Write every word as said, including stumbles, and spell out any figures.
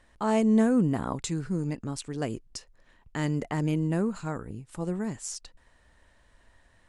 I know now to whom it must relate, and am in no hurry for the rest.